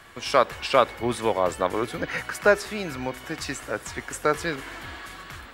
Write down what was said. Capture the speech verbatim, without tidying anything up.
շատ շատ հուզվող ազնվորություն է։ Կստացվի ինձ մոտ, թե չի ստացվի, կստացվի